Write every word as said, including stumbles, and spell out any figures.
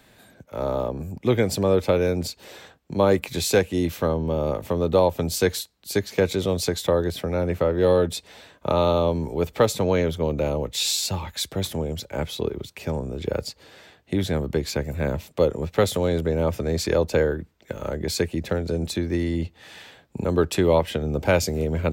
Um, looking at some other tight ends, Mike Gesicki from uh, from the Dolphins, six six catches on six targets for ninety-five yards. Um, with Preston Williams going down, which sucks. Preston Williams absolutely was killing the Jets. He was going to have a big second half. But with Preston Williams being out with an A C L tear, uh, Gesicki turns into the number two option in the passing game